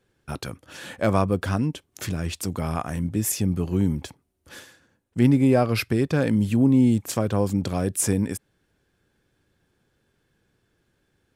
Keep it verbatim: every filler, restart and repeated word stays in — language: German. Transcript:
hatte. Er war bekannt, vielleicht sogar ein bisschen berühmt. Wenige Jahre später, im Juni zweitausenddreizehn, ist